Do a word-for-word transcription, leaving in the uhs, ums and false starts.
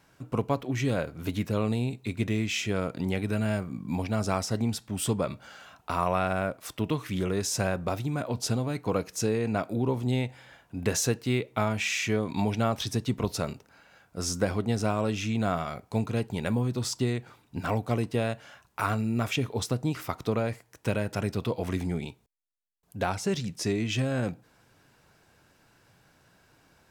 Propad už je viditelný, i když někde ne možná zásadním způsobem. Ale v tuto chvíli se bavíme o cenové korekci na úrovni deset až možná třicet procent. Zde hodně záleží na konkrétní nemovitosti, na lokalitě a na všech ostatních faktorech, které tady toto ovlivňují. Dá se říci, že